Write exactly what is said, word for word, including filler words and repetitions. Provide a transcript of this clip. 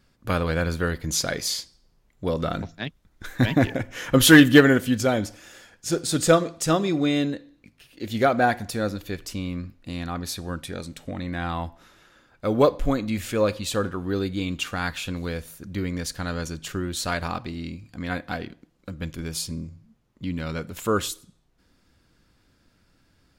By the way, that is very concise. Well done. Well, thank, thank you. I'm sure you've given it a few times. So, so tell me, tell me when, if you got back in two thousand fifteen, and obviously we're in two thousand twenty now, at what point do you feel like you started to really gain traction with doing this kind of as a true side hobby? I mean, I, I I've been through this, and you know that the first